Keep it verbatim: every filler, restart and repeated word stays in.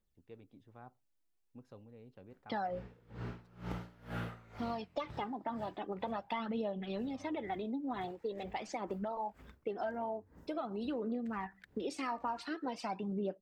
trực tiếp bên kỹ sư pháp. Mức sống cái đấy chả biết cao. Trời. Thôi chắc chắn một trăm là một trăm là cao. Bây giờ nếu như xác định là đi nước ngoài thì mình phải xài tiền đô, tiền euro. Chứ còn ví dụ như mà nghĩ sao qua Pháp mà xài tiền Việt